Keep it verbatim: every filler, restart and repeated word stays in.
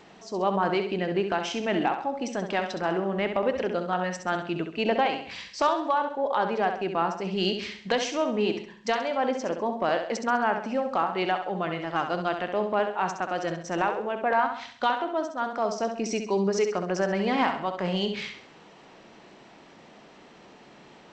सोबा महादेव की नगरी काशी में लाखों की संख्या में श्रद्धालुओं ने पवित्र गंगा में स्नान की डुबकी लगाई। सोमवार को आधी रात के बाद से ही दशवमेध जाने वाली सड़कों पर स्नानार्थियों का रेला उमड़ने लगा। गंगा तटों पर आस्था का जन सैलाब उमड़ पड़ा। घाटों पर स्नान का उत्सव किसी कुंभ से कम नजर नहीं आया। वह कहीं